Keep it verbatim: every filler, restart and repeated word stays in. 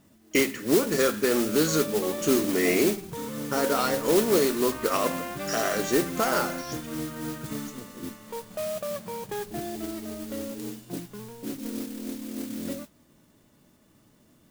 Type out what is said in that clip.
It would have been visible to me had I only looked up as it passed.